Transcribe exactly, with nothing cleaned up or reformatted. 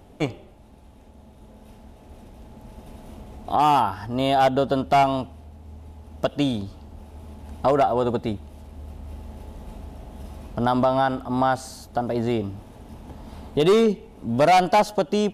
Ah, ni ada tentang peti. Tahu tak apa tu peti? Penambangan emas tanpa izin. Jadi berantas peti